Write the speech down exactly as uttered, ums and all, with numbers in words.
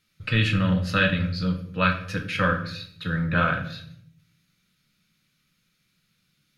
Occasional sightings of black-tip sharks during dives.